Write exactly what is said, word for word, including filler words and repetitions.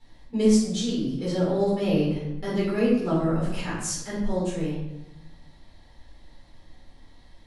Miss G is an old maid and a great lover of cats and poultry.